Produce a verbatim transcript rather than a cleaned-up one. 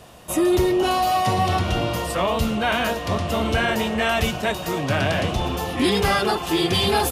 するね。そんな大人になりたくない今の君の